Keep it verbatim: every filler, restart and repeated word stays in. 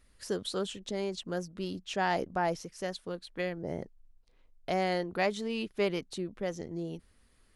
Some social change must be tried by successful experiment and gradually fit it to present need.